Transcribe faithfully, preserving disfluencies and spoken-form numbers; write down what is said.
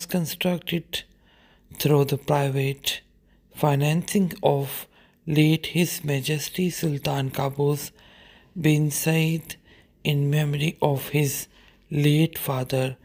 constructed through the private financing of late His Majesty Sultan Qaboos bin Said in memory of his late father